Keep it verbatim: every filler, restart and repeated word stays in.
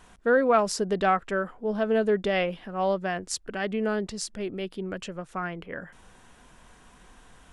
"Very well," said the doctor. "We'll have another day, at all events, but I do not anticipate making much of a find here."